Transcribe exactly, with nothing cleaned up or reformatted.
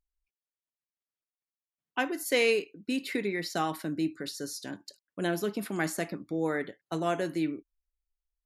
I would say be true to yourself and be persistent. When I was looking for my second board, a lot of the